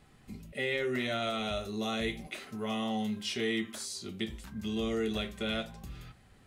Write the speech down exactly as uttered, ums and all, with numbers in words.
area like round shapes, a bit blurry like that.